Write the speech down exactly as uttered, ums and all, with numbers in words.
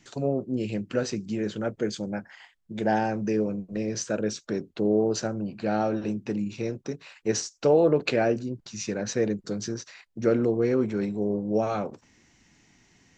como mi ejemplo a seguir. Es una persona grande, honesta, respetuosa, amigable, inteligente. Es todo lo que alguien quisiera ser. Entonces yo lo veo y yo digo, wow.